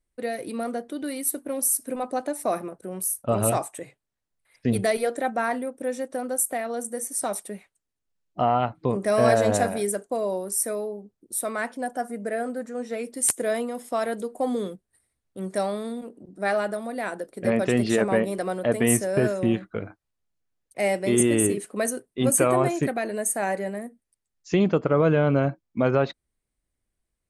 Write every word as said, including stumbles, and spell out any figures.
e manda tudo isso para um, para uma plataforma, para um, para um Aham, software. E sim. daí eu trabalho projetando as telas desse software. Ah, pô, Então a gente é. avisa, pô, seu, sua máquina tá vibrando de um jeito estranho, fora do comum. Então vai lá dar uma olhada, porque daí Eu pode ter que entendi, é chamar bem, alguém da é bem manutenção. específico. É bem E específico. Mas você então, também assim, trabalha nessa área, né? sim, tô trabalhando, né? Mas acho